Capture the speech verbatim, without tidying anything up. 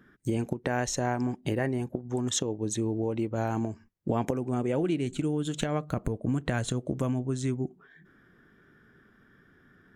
gye nkutaasaamu era ne nkuvvuunusa obuzibu bw'olibaamu. Wampologoma bwe yawulira ekirowoozo kya Wakkapa okumutaasa okuva mu buzibu